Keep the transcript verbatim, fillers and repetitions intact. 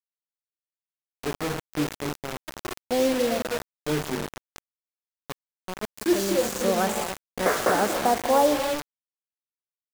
Такой